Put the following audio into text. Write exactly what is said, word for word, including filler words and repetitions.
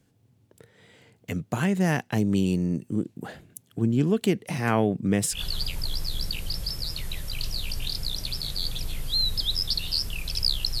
And by that, I mean, when you look at how mesquite...